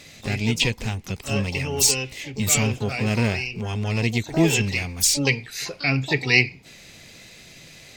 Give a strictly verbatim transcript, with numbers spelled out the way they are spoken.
yetarlicha tanqid qilmaganmiz, inson huquqlari muammolariga ko'z yumganmiz.